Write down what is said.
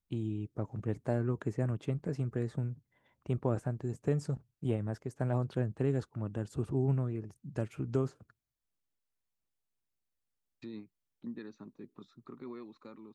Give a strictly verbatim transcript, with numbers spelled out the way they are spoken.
y para completar lo que sean ochenta siempre es un tiempo bastante extenso. Y además que están las otras entregas como el Dark Souls uno y el Dark Souls dos. Sí, qué interesante. Pues creo que voy a buscarlos.